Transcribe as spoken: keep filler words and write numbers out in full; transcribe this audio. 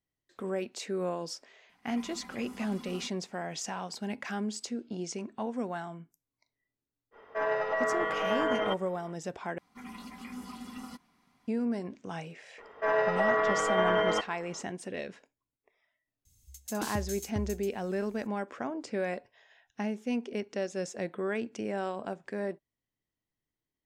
great tools and just great foundations for ourselves when it comes to easing overwhelm. It's okay that overwhelm is a part of human life, not just someone who's highly sensitive. Though as we tend to be a little bit more prone to it, I think it does us a great deal of good